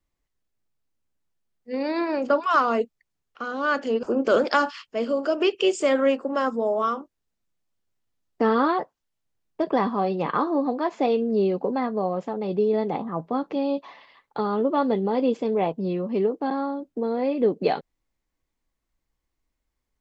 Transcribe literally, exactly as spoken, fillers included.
Ừ, đúng rồi. À, thì cũng tưởng à, vậy Hương có biết cái series của Marvel không? Có, tức là hồi nhỏ Hương không có xem nhiều của Marvel, sau này đi lên đại học á cái ờ, lúc đó mình mới đi xem rạp nhiều thì lúc đó mới được dẫn